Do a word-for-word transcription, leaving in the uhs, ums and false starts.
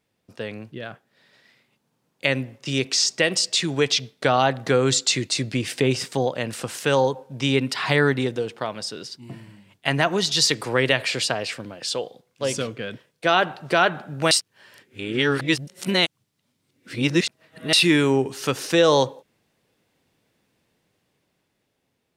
thing. Yeah. And the extent to which God goes to to be faithful and fulfill the entirety of those promises. Mm. And that was just a great exercise for my soul. Like so good. God, God went here to fulfill